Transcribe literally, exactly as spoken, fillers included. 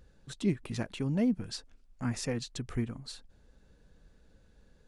Duke is at your neighbour's, I said to Prudence.